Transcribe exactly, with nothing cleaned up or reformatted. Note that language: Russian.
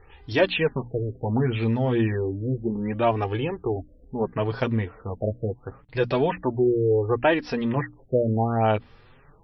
Я, честно скажу, что мы с женой ездили недавно в Ленту, вот на выходных прошедших, для того, чтобы затариться немножко на